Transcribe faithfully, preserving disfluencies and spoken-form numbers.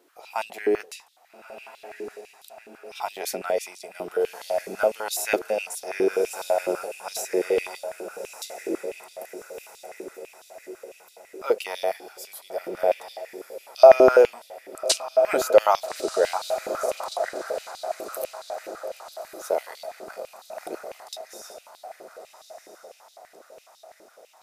one hundred. one hundred is a nice easy number. And number of siblings is, uh, let's say, okay, let's see if we got that. Uh, I'm going to start off with a graph. Sorry.